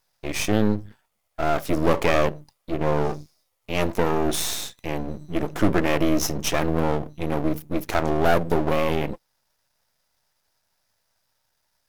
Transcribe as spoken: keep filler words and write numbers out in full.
Uh, if you look at, you know, Anthos and, you know, Kubernetes in general, you know, we've we've kind of led the way in